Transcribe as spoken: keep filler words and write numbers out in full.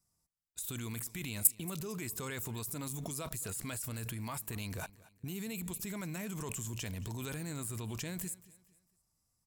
Studium Experience има дълга история в областта на звукозаписа, смесването и мастеринга. Ние винаги постигаме най-доброто звучение, благодарение на задълбочените